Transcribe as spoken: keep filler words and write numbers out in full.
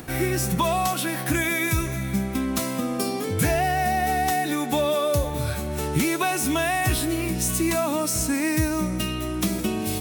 Хист Божих крил, де любов і безмежність Його сил.